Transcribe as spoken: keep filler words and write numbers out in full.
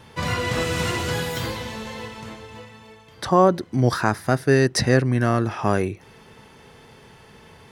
تاد مخفف ترمینال های